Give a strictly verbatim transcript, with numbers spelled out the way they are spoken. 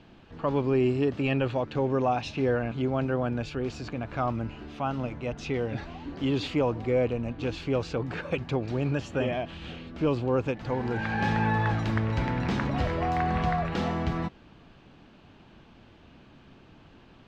probably at the end of October last year, and you wonder when this race is going to come, and finally it gets here, and you just feel good, and it just feels so good to win this thing. Yeah. It feels worth it totally.